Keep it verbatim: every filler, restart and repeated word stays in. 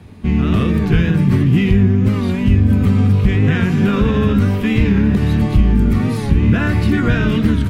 Of ten years, you can't know the fears that your elders